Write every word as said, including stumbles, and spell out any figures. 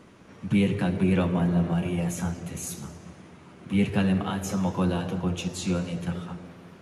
Birka kbira Malla Marija Santissima, birka li mqazzam ukolat u konċezzjoni tagħha.